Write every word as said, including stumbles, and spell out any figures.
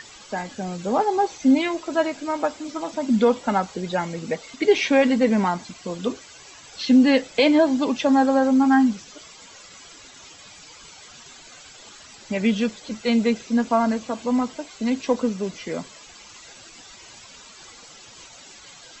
tane kanadı var ama sineğe o kadar yakından baktığımız zaman sanki dört kanatlı bir canlı gibi. Bir de şöyle de bir mantık kurdum. Şimdi en hızlı uçan aralarından hangisi? Ya vücut kitle indeksini falan hesaplamazsak sinek çok hızlı uçuyor.